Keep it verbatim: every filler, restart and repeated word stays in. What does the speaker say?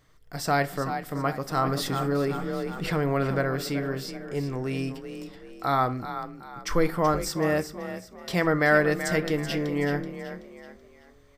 aside from, aside from Michael Thomas, Michael who's really, really becoming one of the better receivers in the league. Um, um, Traquan Smith, Cameron Meredith, Ted Ginn Junior